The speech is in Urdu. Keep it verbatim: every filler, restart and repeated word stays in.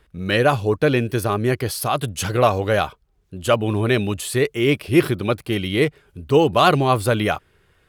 میرا ہوٹل انتظامیہ کے ساتھ جھگڑا ہو گیا جب انہوں نے مجھ سے ایک ہی خدمت کے لیے دو بار معاوضہ لیا۔